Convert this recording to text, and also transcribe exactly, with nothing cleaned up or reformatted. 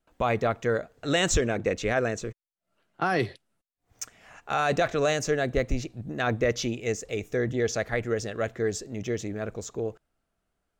by Doctor Lancer Nagdechi. Hi, Lancer. Hi. Uh, Doctor Lancer Nagdechi, Nagdechi is a third-year psychiatry resident at Rutgers, New Jersey Medical School.